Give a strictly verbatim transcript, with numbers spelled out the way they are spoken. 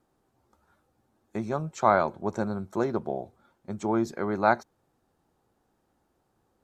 A young child with an inflatable enjoys a relaxing